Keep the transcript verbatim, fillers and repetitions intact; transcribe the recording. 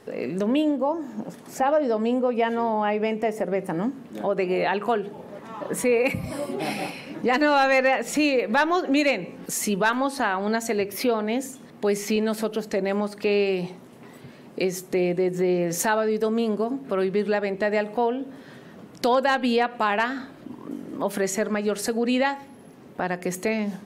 El domingo, sábado y domingo ya no hay venta de cerveza, ¿no? O de alcohol. Sí, ya no va a haber. Sí, vamos, miren, si vamos a unas elecciones, pues sí nosotros tenemos que, este, desde el sábado y domingo, prohibir la venta de alcohol, todavía para ofrecer mayor seguridad, para que esté